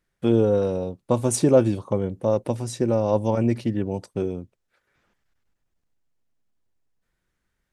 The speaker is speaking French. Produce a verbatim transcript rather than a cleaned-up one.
peu, euh, pas facile à vivre quand même, pas, pas facile à avoir un équilibre entre,